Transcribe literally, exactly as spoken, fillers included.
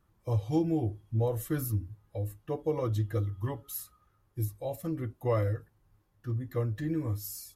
A homomorphism of topological groups is often required to be continuous.